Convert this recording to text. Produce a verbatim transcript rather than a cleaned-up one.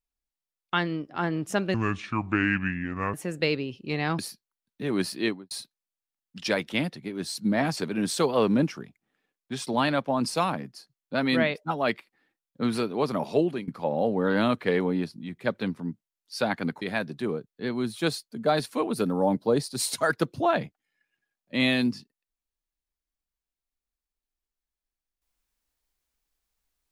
on on something that's your baby, you know. It's his baby, you know. It was it was gigantic. It was massive, and it was so elementary. Just line up on sides. I mean, right. It's not like it was. A, it wasn't a holding call where okay, well you you kept him from sacking the. You had to do it. It was just the guy's foot was in the wrong place to start the play, and.